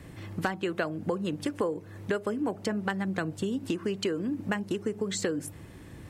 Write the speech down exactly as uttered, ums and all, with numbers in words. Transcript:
và điều động bổ nhiệm chức vụ đối với một trăm ba mươi lăm đồng chí chỉ huy trưởng Ban Chỉ huy Quân sự